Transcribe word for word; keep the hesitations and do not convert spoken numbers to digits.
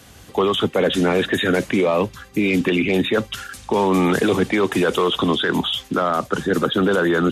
protocolos operacionales que se han activado y de inteligencia con el objetivo que ya todos conocemos, la preservación de la vida.